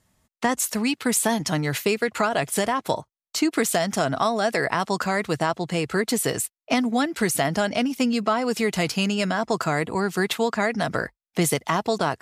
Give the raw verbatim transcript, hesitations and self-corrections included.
That's three percent on your favorite products at Apple, two percent on all other Apple Card with Apple Pay purchases, and one percent on anything you buy with your titanium Apple Card or virtual card number. Visit apple dot